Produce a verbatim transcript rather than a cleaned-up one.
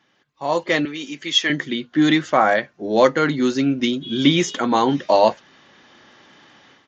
How can we efficiently purify water using the least amount of